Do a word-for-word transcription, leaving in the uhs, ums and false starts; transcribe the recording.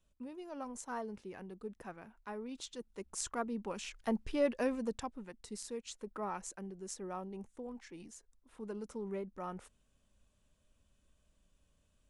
Moving along silently under good cover, I reached a thick, scrubby bush and peered over the top of it to search the grass under the surrounding thorn trees for the little red-brown